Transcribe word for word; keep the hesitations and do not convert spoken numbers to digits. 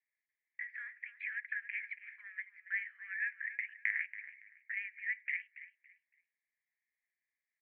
The song featured a guest performance by horror country act Graveyard Train.